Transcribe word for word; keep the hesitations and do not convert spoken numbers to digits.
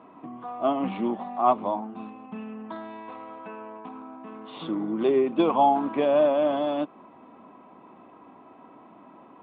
un jour avant. Sous les deux ranguettes,